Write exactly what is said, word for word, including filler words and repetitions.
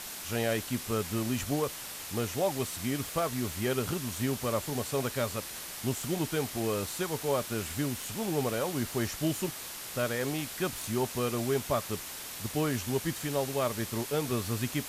Vem à equipa de Lisboa, mas logo a seguir Fábio Vieira reduziu para a formação da casa. No segundo tempo, a Seba Coates viu o segundo amarelo e foi expulso. Taremi cabeceou para o empate. Depois do apito final do árbitro, ambas as equipas